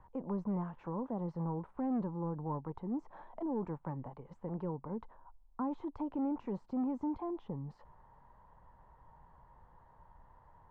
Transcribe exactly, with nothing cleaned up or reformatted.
It was natural that as an old friend of Lord Warburton's, an older friend, that is, than Gilbert, I should take an interest in his intentions.